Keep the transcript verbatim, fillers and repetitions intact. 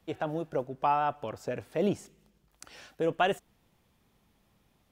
y está muy preocupada por ser feliz. Pero parece